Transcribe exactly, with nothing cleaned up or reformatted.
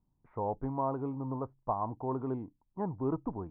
Shopping മാളുകളിൽ നിന്നുള്ള spam കോളുകളിൽ ഞാൻ വെറുത്തുപോയി.